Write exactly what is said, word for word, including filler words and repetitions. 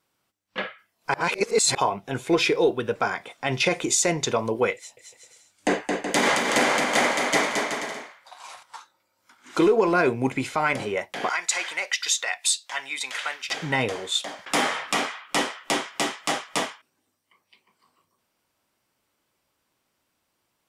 I hit this on and flush it up with the back and check it's centred on the width. Glue alone would be fine here, but I'm taking extra steps and using clenched nails.